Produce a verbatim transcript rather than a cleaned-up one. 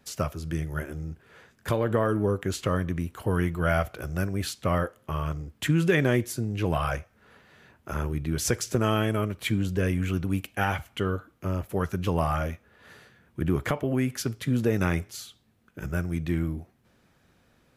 stuff is being written. Color guard work is starting to be choreographed. And then we start on Tuesday nights in July. Uh, we do a six to nine on a Tuesday, usually the week after uh, fourth of July. We do a couple weeks of Tuesday nights. And then we do